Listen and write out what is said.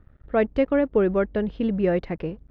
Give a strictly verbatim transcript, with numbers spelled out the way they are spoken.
প্ৰত্যেকৰে পৰিৱৰ্তনশীল ব্যয় থাকে।